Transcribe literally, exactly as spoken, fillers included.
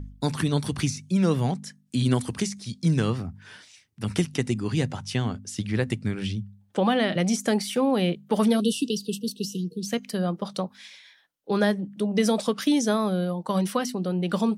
entre une entreprise innovante et une entreprise qui innove. Dans quelle catégorie appartient Ségula Technologies ? Pour moi, la, la distinction, et pour revenir dessus, parce que je pense que c'est un concept important, on a donc des entreprises, hein, euh, encore une fois, si on donne des grandes